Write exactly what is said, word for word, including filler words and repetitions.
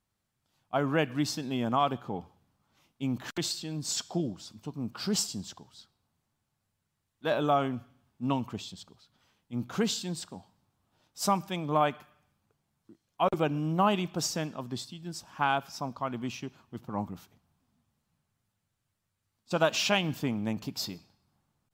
I read recently an article in Christian schools. I'm talking Christian schools, let alone non-Christian schools. In Christian school, something like over ninety percent of the students have some kind of issue with pornography. So that shame thing then kicks in.